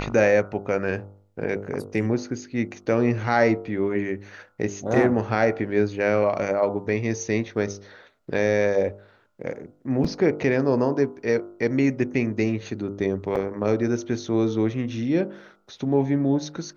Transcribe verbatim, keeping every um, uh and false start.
da época, né? É, tem músicas que estão em hype hoje. Esse termo Ah, hype mesmo já é, é algo bem recente, mas é, é, música, querendo ou não, de- é, é meio dependente do tempo. A maioria das pessoas hoje em dia costuma ouvir músicas